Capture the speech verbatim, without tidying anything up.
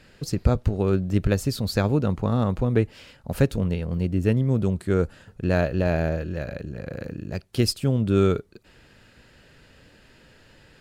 C'est pas pour euh, déplacer son cerveau d'un point A à un point B. En fait, on est, on est des animaux. Donc, euh, la, la, la, la, la question de...